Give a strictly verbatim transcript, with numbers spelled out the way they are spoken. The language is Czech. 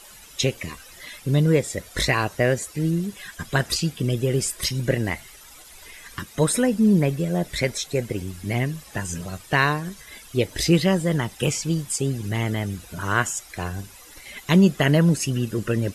čeká. Jmenuje se Přátelství a patří k neděli stříbrné. A poslední neděle před Štědrým dnem, ta zlatá, je přiřazena ke svíci jménem Láska. Ani ta nemusí být úplně